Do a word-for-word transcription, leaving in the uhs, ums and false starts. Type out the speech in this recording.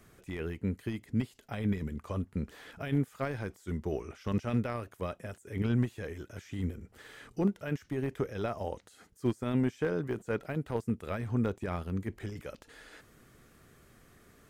Jährigen Krieg nicht einnehmen konnten. Ein Freiheitssymbol. Schon Jeanne d'Arc war Erzengel Michael erschienen. Und ein spiritueller Ort. Zu Saint-Michel wird seit eintausenddreihundert Jahren gepilgert.